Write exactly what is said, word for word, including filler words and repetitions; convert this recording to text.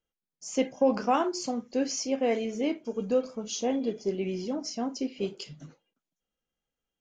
Ces programmes sont aussi réalisés pour d'autres chaînes de télévision scientifique.